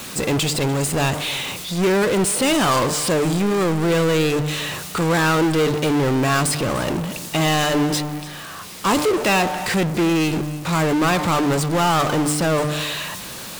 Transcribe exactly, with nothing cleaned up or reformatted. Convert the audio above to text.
What's interesting was that you're in sales, so you were really grounded in your masculine. And I think that could be part of my problem as well. And so